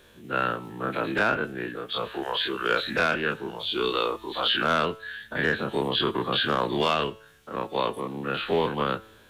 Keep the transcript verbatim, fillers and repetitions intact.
m'entendre a nivell de formació universitària, formació de professional, aquesta formació professional dual, en la qual quan un es forma